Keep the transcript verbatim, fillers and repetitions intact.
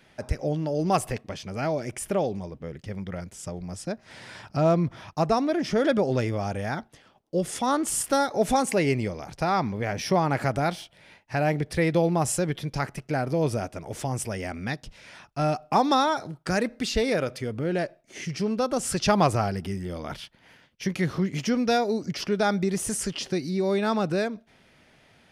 Onunla olmaz tek başına. Zaten o ekstra olmalı böyle Kevin Durant'ın savunması. Um, adamların şöyle bir olayı var ya. Ofansta, ofansla yeniyorlar, tamam mı? Yani şu ana kadar herhangi bir trade olmazsa bütün taktiklerde o zaten. Ofansla yenmek. Ee, ama garip bir şey yaratıyor. Böyle hücumda da sıçamaz hale geliyorlar. Çünkü hücumda o üçlüden birisi sıçtı, iyi oynamadı.